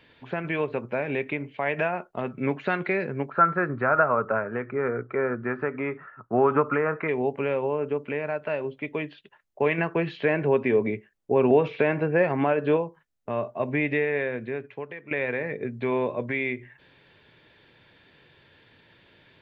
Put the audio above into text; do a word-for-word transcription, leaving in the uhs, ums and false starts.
नुकसान भी हो सकता है, लेकिन फ़ायदा अ, नुकसान के नुकसान से ज़्यादा होता है। लेकिन के जैसे कि वो जो प्लेयर के वो प्लेयर वो जो प्लेयर आता है उसकी कोई स कोई ना कोई स्ट्रेंथ होती होगी और वो स्ट्रेंथ से हमारे जो अ, अभी जे जो छोटे प्लेयर है, जो अभी